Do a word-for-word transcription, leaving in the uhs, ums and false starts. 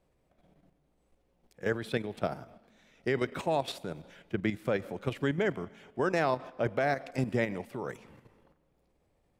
Every single time. It would cost them to be faithful. Because remember, we're now back in Daniel three.